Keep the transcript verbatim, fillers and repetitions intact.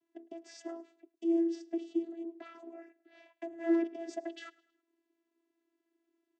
itself is the healing power, and that is a truth.